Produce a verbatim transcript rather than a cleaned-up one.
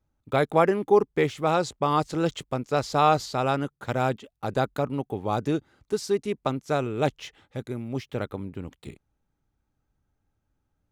گائیکواڑن کوٚر پیشواہس پانژھ لچھ پنژاہ ساس سالانہٕ خراج ادا کرنُک وعدٕ تہٕ سۭتی پنژاہ لچھ ہٮ۪کہٕ مُشت رقم دِنُک تہِ۔